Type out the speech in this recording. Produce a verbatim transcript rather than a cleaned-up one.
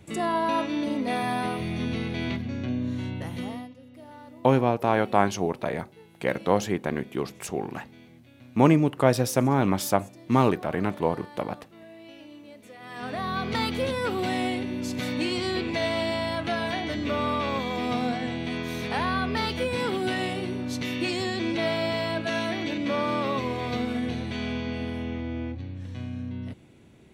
Oivaltaa jotain suurta ja kertoo siitä nyt just sulle. Monimutkaisessa maailmassa mallitarinat lohduttavat.